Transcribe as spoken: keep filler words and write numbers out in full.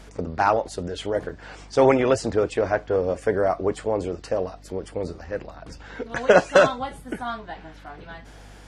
for the balance of this record. So when you listen to it, you'll have to uh, figure out which ones are the taillights and which ones are the headlights. Well, which song, what's the song that comes from? Do you mind?